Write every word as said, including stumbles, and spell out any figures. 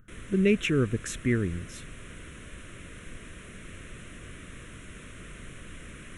The nature of experience.